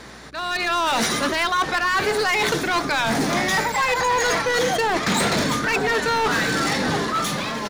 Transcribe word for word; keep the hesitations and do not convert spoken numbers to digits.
Nou joh, dat hele apparaat is leeggetrokken. Kijk, honderd punten. Kijk nou toch.